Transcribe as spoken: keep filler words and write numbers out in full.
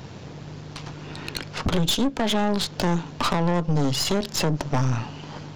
Включи, пожалуйста, «Холодное сердце два».